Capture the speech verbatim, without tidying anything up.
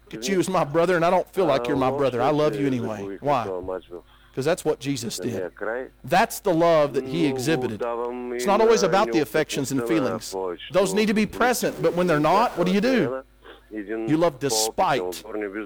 at you as my brother, and I don't feel like you're my brother. I love you anyway. Why? Because that's what Jesus did. That's the love that he exhibited. It's not always about the affections and feelings. Those need to be present, but when they're not, what do you do? You love despite